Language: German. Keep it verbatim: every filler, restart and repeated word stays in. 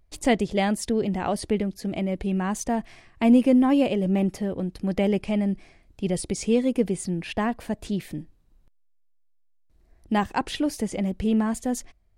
Gleichzeitig lernst du in der Ausbildung zum N L P-Master einige neue Elemente und Modelle kennen, die das bisherige Wissen stark vertiefen. Nach Abschluss des N L P-Masters